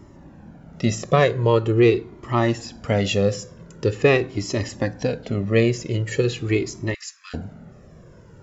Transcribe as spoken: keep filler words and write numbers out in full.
Despite moderate price pressures, the Fed is expected to raise interest rates next month.